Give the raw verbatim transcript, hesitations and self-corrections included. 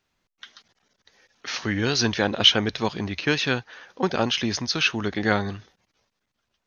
Früher sind wir an Aschermittwoch in die Kirche und anschließend zur Schule gegangen.